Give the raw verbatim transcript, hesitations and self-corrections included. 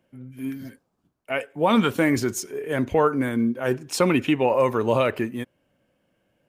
I, one of the things that's important, and I, so many people overlook it, you know,